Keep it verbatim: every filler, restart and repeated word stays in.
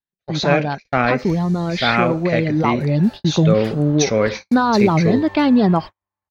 知道的，它主要呢是为老人提供服务。那老人的概念的